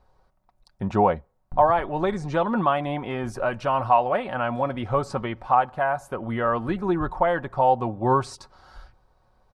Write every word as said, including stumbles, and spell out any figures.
Enjoy. All right, well, ladies and gentlemen, my name is uh, John Holloway, and I'm one of the hosts of a podcast that we are legally required to call the worst